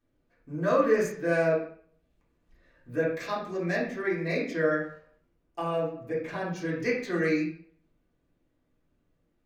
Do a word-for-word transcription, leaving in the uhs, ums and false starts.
Notice the, the complementary nature of the contradictory